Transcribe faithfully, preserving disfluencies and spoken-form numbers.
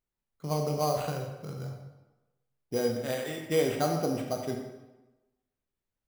כבר דבר אחר, אתה יודע. כן, אה, תראה, הזכרנו את המשפט של